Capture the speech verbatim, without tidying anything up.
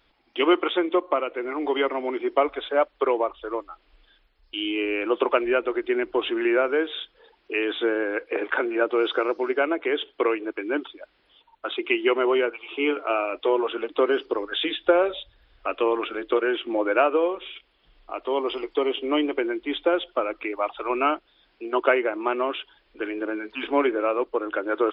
Yo me presento para tener un gobierno municipal que sea pro Barcelona. Y el otro candidato que tiene posibilidades es eh, el candidato de Esquerra Republicana, que es pro independencia. Así que yo me voy a dirigir a todos los electores progresistas, a todos los electores moderados, a todos los electores no independentistas, para que Barcelona no caiga en manos del independentismo liderado por el candidato de